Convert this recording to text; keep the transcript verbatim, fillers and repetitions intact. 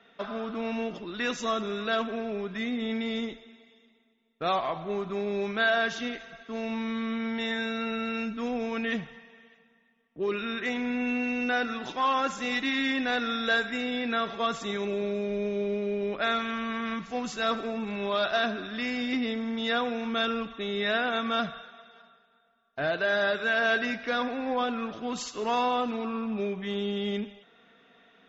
أعبد مخلصا له ديني فاعبدوا ما شئتم من دونه قل إن الخاسرين الذين خسروا أنفسهم وأهليهم يوم القيامة ألا ذلك هو الخسران المبين.